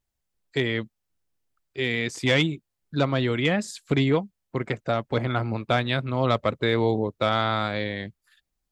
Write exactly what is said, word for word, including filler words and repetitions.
Eh, eh, si hay, la mayoría es frío porque está pues en las montañas, ¿no? La parte de Bogotá, eh,